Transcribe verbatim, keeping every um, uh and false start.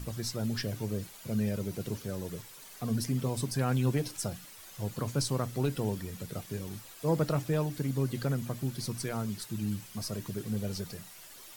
proti svému šéfovi, premiérovi Petru Fialovi. Ano, myslím toho sociálního vědce, toho profesora politologie Petra Fialu. Toho Petra Fialu, který byl děkanem Fakulty sociálních studií Masarykovy univerzity.